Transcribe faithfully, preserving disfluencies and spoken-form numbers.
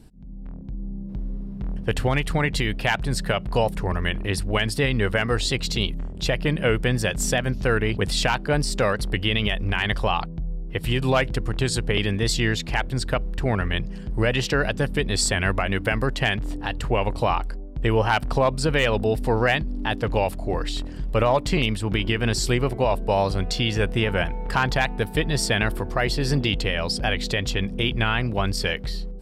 The twenty twenty-two Captain's Cup Golf Tournament is Wednesday, November sixteenth. Check-in opens at seven thirty with shotgun starts beginning at nine o'clock. If you'd like to participate in this year's Captain's Cup Tournament, register at the Fitness Center by November tenth at twelve o'clock. They will have clubs available for rent at the golf course, but all teams will be given a sleeve of golf balls and tees at the event. Contact the Fitness Center for prices and details at extension eight nine one six.